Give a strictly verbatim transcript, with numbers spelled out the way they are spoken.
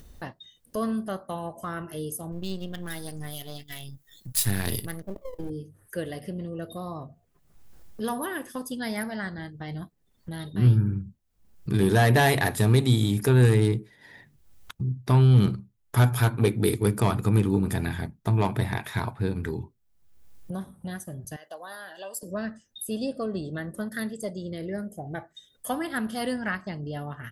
แบบต้นตอตอความไอ้ซอมบี้นี่มันมายังไงอะไรยังไงใช่มันก็เลยเกิดอะไรขึ้นไม่รู้แล้วก็เราว่าเขาทิ้งระยะเวลานานไปเนาะนานไปอืมหรือรายได้อาจจะไม่ดีก็เลยต้องพักพักเบรกเบรกไว้ก่อนก็ไม่รู้เหมือนกันนะครับต้องลองไปหาข่าวเพิ่มดูเนาะน่าสนใจแต่ว่าเรารู้สึกว่าซีรีส์เกาหลีมันค่อนข้างที่จะดีในเรื่องของแบบเขาไม่ทำแค่เรื่องรักอย่างเดียวอะค่ะ